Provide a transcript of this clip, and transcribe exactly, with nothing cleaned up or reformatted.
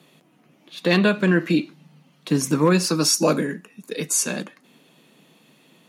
"Stand up and repeat, 'tis the voice of a sluggard," it said.